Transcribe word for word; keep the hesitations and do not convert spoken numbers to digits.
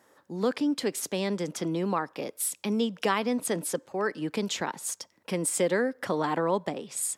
Looking to expand into new markets and need guidance and support you can trust? Consider Collateral Base.